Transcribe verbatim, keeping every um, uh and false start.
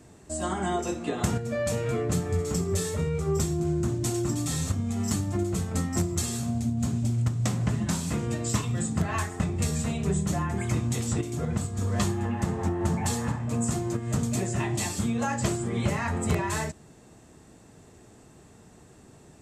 Son of a gun.